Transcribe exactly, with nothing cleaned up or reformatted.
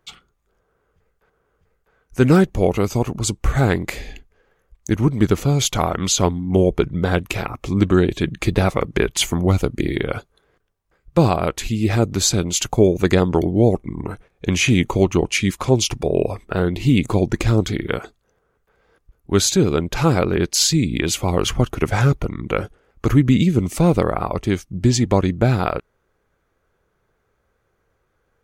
The night porter thought it was a prank. It wouldn't be the first time some morbid madcap liberated cadaver bits from Weatherby. But he had the sense to call the Gambrel warden, and she called your chief constable, and he called the county. We're still entirely at sea as far as what could have happened, but we'd be even further out if Busybody Bad